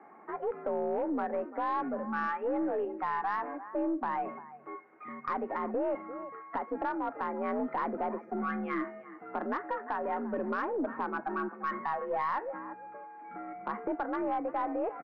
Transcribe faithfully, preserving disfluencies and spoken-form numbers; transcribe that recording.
Setelah itu mereka bermain lingkaran simpai. Adik-adik, Kak Citra mau tanya nih ke adik-adik semuanya, pernahkah kalian bermain bersama teman-teman kalian? Pasti pernah ya adik-adik?